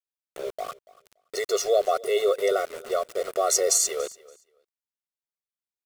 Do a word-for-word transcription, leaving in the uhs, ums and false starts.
Sitten jos huomaa, että ei ole elänyt ja on tehnyt vaan sessioita,